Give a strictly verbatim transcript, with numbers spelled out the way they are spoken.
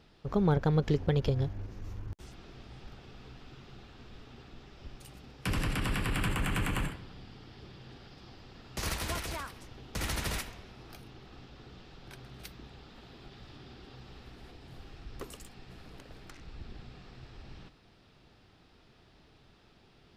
இருக்கும், மறக்காமல் கிளிக் பண்ணிக்கோங்க.